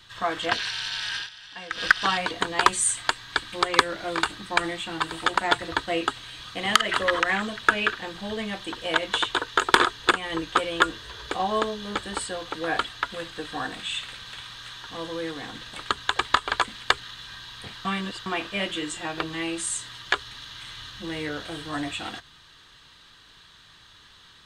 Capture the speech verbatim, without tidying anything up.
project. I've applied a nice layer of varnish on the whole back of the plate, and as I go around the plate, I'm holding up the edge and getting all of the silk wet with the varnish all the way around. My edges have a nice layer of varnish on it.